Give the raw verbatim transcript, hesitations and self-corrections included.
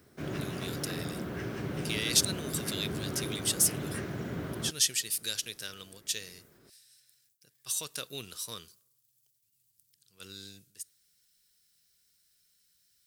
הלאומיות האלה. כי יש לנו חברים והטיולים שעשינו בחו"ל. יש אנשים שנפגשנו איתם למרות ש... זה פחות טעון, נכון? אבל...